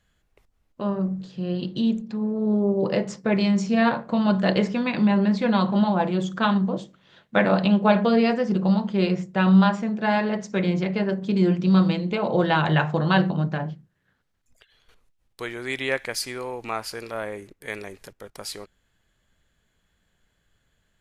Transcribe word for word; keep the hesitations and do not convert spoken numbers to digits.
Ok, y tu experiencia como tal, es que me, me has mencionado como varios campos, pero ¿en cuál podrías decir como que está más centrada la experiencia que has adquirido últimamente o la, la formal como tal? Pues yo diría que ha sido más en la, en la interpretación.